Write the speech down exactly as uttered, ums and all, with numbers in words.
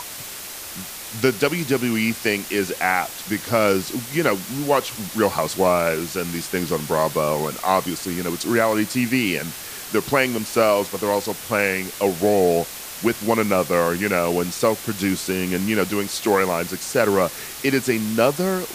the W W E thing is apt because, you know, we watch Real Housewives and these things on Bravo, and obviously, you know, it's reality T V, and they're playing themselves, but they're also playing a role with one another, you know, and self-producing and, you know, doing storylines, et cetera. It is another